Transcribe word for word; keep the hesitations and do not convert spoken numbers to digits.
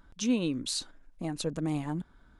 "Jeems," answered the man.